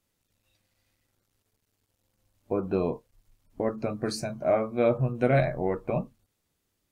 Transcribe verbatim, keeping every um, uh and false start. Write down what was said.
Och då arton procent av hundra är arton.